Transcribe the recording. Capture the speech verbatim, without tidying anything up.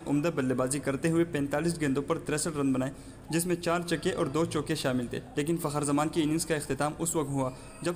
उम्दा बल्लेबाजी करते हुए पैंतालीस गेंदों पर तिरसठ रन बनाए, जिसमें चार छक्के और दो चौके शामिल थे। लेकिन फ़खर जमान की इनिंग्स का इख्तिताम उस वक्त हुआ जब